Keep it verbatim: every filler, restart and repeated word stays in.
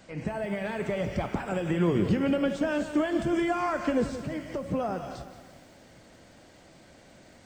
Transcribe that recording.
Entrar en el arca y escapar del diluvio. Giving them a chance to enter the ark and escape the flood.